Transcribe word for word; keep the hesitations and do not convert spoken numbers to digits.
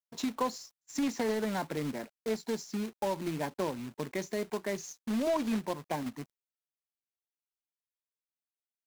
chicos, sí se deben aprender. Esto es sí obligatorio, porque esta época es muy importante.